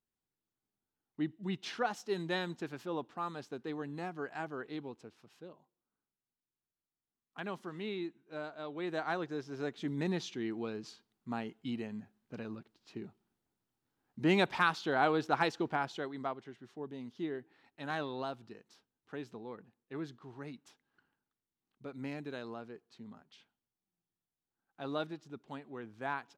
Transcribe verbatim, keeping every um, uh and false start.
We, we trust in them to fulfill a promise that they were never, ever able to fulfill. I know for me, uh, a way that I looked at this is actually ministry was my Eden that I looked to. Being a pastor, I was the high school pastor at Wheaton Bible Church before being here, and I loved it. Praise the Lord. It was great. But man, did I love it too much. I loved it to the point where that